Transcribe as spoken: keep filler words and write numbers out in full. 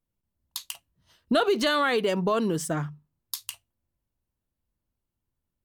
No be January dem born no sir.